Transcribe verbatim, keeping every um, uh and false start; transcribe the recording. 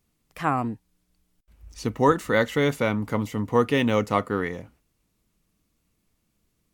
Calm. Support for X-Ray F M comes from Porque no Taqueria.